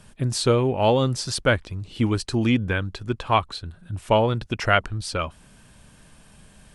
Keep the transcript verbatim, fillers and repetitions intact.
And so, all unsuspecting, he was to lead them to the toxin and fall into the trap himself.